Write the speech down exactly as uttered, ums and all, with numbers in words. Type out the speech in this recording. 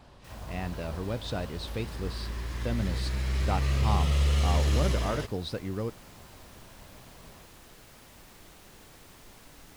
and uh, her website is faithless feminist dot com. Uh, one of the articles that you wrote